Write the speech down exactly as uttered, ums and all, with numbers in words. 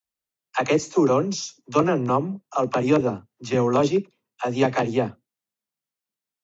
Aquests turons donen nom al període geològic Ediacarià.